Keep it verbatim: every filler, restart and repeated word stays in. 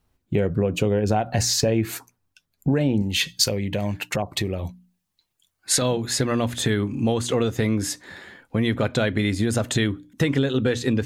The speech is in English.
your blood sugar is at a safe range so you don't drop too low. So similar enough to most other things, when you've got diabetes, you just have to think a little bit in the